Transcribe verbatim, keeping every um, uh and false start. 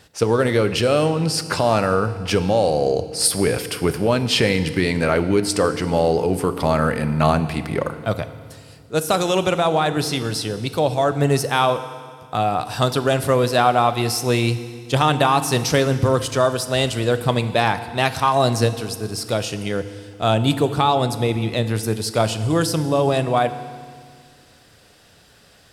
So we're going to go Jones, Connor, Jamal, Swift, with one change being that I would start Jamal over Connor in non-P P R. Okay. Let's talk a little bit about wide receivers here. Mecole Hardman is out. Uh, Hunter Renfrow is out, obviously. Jahan Dotson, Treylon Burks, Jarvis Landry, they're coming back. Mack Hollins enters the discussion here. Uh, Nico Collins maybe enters the discussion. Who are some low-end wide